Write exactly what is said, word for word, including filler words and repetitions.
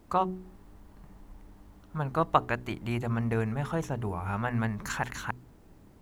ก็มันก็ปกติดีแต่มันเดินไม่ค่อยสะดวกครับมันมันขัดขัด